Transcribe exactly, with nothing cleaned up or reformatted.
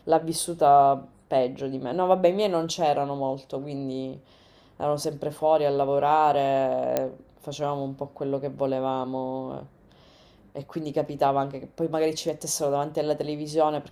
l'ha vissuta peggio di me. No, vabbè, i miei non c'erano molto, quindi erano sempre fuori a lavorare, facevamo un po' quello che volevamo. eh. E quindi capitava anche che poi magari ci mettessero davanti alla televisione